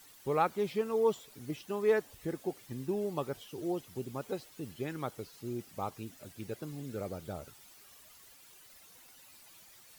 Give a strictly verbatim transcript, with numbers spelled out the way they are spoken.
پُلاکیشن اوس وشنویت فرقُک ہندو مگر سُہ اوس بدھ متس تہٕ جین متس سۭتۍ باقی عقیدتن ہُنٛد روادار۔